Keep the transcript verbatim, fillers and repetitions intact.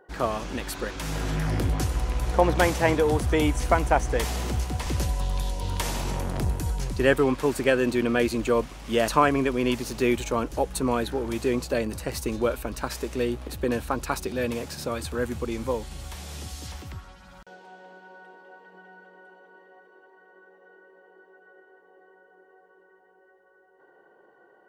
car next spring. Comms maintained at all speeds, fantastic. Did everyone pull together and do an amazing job? Yeah. Timing that we needed to do to try and optimise what we were doing today in the testing worked fantastically. It's been a fantastic learning exercise for everybody involved.